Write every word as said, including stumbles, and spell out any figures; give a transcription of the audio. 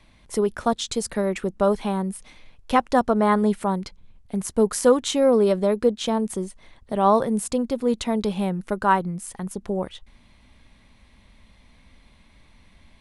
So he clutched his courage with both hands, kept up a manly front, and spoke so cheerily of their good chances that all instinctively turned to him for guidance and support.